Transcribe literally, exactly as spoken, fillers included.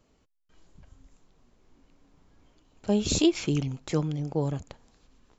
поищи фильм темный город